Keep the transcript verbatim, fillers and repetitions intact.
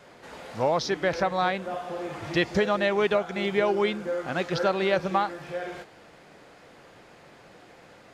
Fos i bell amlaen, dipyn o newid o gnifio wyn yn y gystadleuaeth yma.